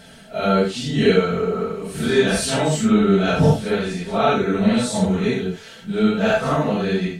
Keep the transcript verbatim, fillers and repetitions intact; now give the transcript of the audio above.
euh, qui euh, faisait de la science le, la porte vers les étoiles, le moyen de s'envoler, d'atteindre des,